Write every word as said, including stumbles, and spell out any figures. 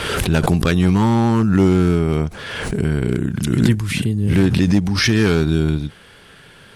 l'accompagnement, le, euh, le les débouchés, de... le, les débouchés de